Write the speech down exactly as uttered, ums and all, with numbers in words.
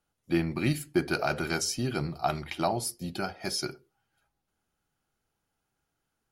Den Brief bitte adressieren an Klaus-Dieter Hesse.